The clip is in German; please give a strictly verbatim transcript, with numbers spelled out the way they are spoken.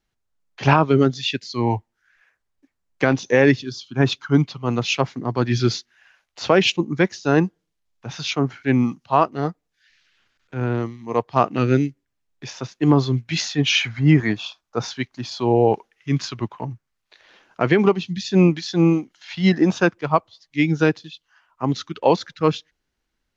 Klar, wenn man sich jetzt so ganz ehrlich ist, vielleicht könnte man das schaffen, aber dieses zwei Stunden weg sein, das ist schon für den Partner ähm, oder Partnerin, ist das immer so ein bisschen schwierig, das wirklich so hinzubekommen. Aber wir haben, glaube ich, ein bisschen, ein bisschen viel Insight gehabt, gegenseitig, haben uns gut ausgetauscht.